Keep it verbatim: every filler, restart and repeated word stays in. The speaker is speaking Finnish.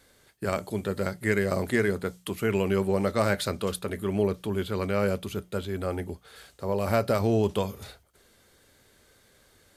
Ja kun tätä kirjaa on kirjoitettu silloin jo vuonna kahdeksantoista, niin kyllä mulle tuli sellainen ajatus, että siinä on niin kuin tavallaan hätähuuto